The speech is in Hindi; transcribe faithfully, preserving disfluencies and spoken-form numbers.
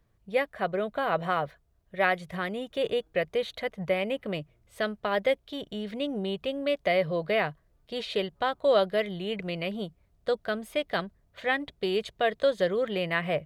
या खबरों का अभाव, राजधानी के एक प्रतिष्ठित दैनिक में, संपादक की इवनिंग मीटिंग में तय हो गया, कि शिल्पा को अगर लीड में नहीं, तो कम से कम, फ्रंट पेज पर तो ज़रूर लेना है